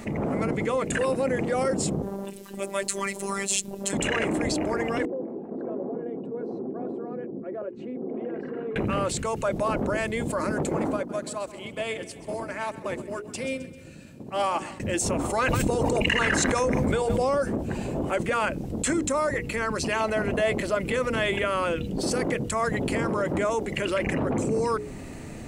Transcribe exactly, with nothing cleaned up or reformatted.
I'm going to be going twelve hundred yards with my twenty-four inch two twenty-three sporting rifle. It's got a one in eight twist suppressor on it. I got a cheap P S A uh, scope I bought brand new for one hundred twenty-five bucks off of eBay. It's four and a half by fourteen. Uh, it's a front focal plane scope, mil bar. I've got two target cameras down there today because I'm giving a uh, second target camera a go because I can record